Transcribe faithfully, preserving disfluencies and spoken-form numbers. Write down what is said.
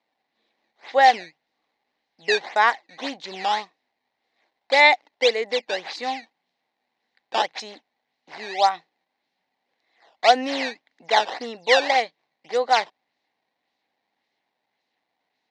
Fuem befa di juma ke télédétection kati viwa oni gafin bolẹ joga